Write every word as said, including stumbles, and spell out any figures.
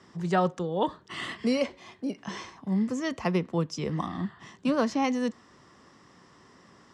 比较多。你你我们不是台北波街吗？你为什么现在就是